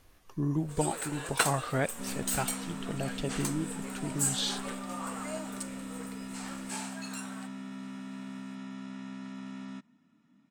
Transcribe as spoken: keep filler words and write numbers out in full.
Louban-Loubraret fait partie de l'académie de Toulouse.